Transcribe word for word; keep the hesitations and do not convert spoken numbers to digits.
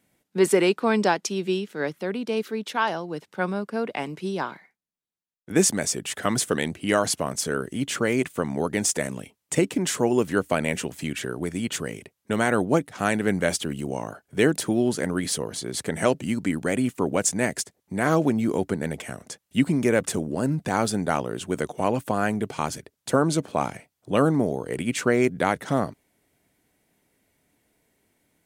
Visit acorn dot t v for a thirty-day free trial with promo code N P R. This message comes from N P R sponsor E-Trade from Morgan Stanley. Take control of your financial future with E-Trade. No matter what kind of investor you are, their tools and resources can help you be ready for what's next. Now when you open an account, you can get up to one thousand dollars with a qualifying deposit. Terms apply. Learn more at e trade dot com.